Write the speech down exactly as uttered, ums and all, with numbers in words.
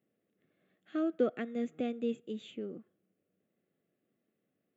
How to understand this issue?